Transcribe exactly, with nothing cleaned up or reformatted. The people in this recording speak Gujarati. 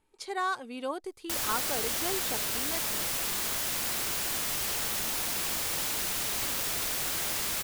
અપ્સરા વિરોધથી આગળ જઈ શકતી નથી.